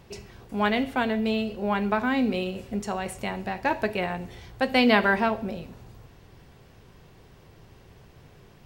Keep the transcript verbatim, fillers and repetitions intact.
one in front of me, one behind me, until I stand back up again, but they never help me.